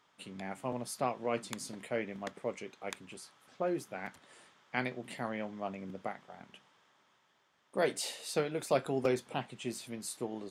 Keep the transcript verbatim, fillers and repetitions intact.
Now, if I want to start writing some code in my project, I can just close that and it will carry on running in the background. Great, so it looks like all those packages have installed as